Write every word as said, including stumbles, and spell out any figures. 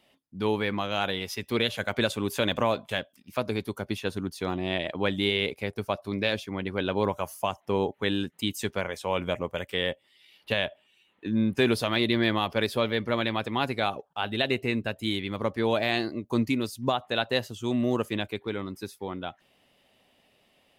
dove magari se tu riesci a capire la soluzione, però cioè, il fatto che tu capisci la soluzione vuol dire che tu hai fatto un decimo di quel lavoro che ha fatto quel tizio per risolverlo, perché cioè te lo sai meglio di me, ma per risolvere un problema di matematica, al di là dei tentativi, ma proprio è un continuo sbatte la testa su un muro fino a che quello non si sfonda.